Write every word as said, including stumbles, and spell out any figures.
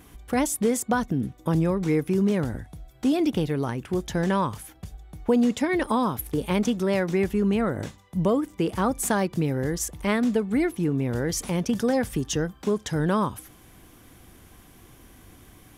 Press this button on your rearview mirror. The indicator light will turn off. When you turn off the anti-glare rearview mirror, both the outside mirrors and the rearview mirror's anti-glare feature will turn off.